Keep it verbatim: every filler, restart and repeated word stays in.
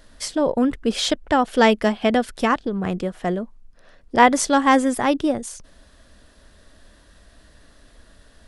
Ladislaw won't be shipped off like a head of cattle, my dear fellow. Ladislaw has his ideas.